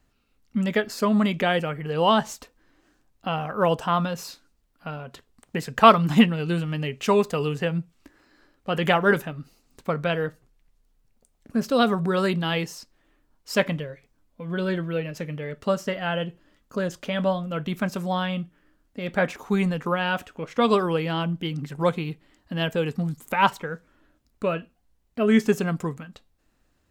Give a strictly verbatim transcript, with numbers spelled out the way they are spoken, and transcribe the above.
I mean, they got so many guys out here. They lost uh, Earl Thomas. Uh, to basically cut him. They didn't really lose him, and they chose to lose him. But they got rid of him, to put it better. They still have a really nice secondary. A really, really nice secondary. Plus, they added Calais Campbell on their defensive line. They had Patrick Queen in the draft, who will struggle early on, being he's a rookie, and the N F L just moves faster. But at least it's an improvement.